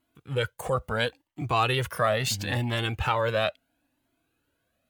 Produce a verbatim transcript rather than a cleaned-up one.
the corporate body of Christ, mm-hmm. and then empower that